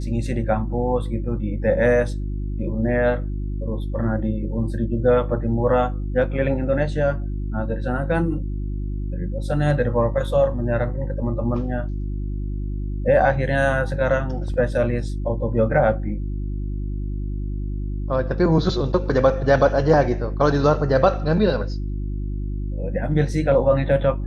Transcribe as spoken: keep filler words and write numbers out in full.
ngisi di kampus gitu, di I T S, di U N E R, terus pernah di Unsri juga, Patimura, ya keliling Indonesia. Nah dari sana kan dari dosennya, dari profesor menyarankan ke teman-temannya, eh akhirnya sekarang spesialis autobiografi. Oh, tapi khusus untuk pejabat-pejabat aja gitu. Kalau di luar pejabat ngambil nggak mas? Oh, diambil sih kalau uangnya cocok.